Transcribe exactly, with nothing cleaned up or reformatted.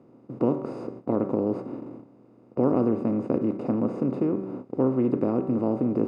books, articles, or other things that you can listen to or read about involving Disney